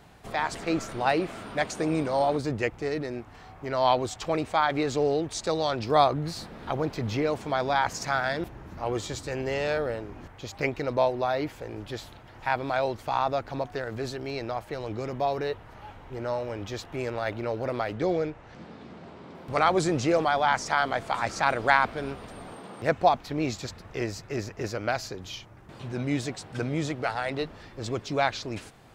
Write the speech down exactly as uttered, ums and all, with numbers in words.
Fast-paced life. Next thing you know, I was addicted, and you know, I was twenty-five years old, still on drugs. I went to jail for my last time. I was just in there and just thinking about life, and just having my old father come up there and visit me and not feeling good about it, you know, and just being like, you know, what am I doing? When I was in jail my last time, I, I started rapping. Hip-hop to me is just is, is, is a message. The music's, the music behind it is what you actually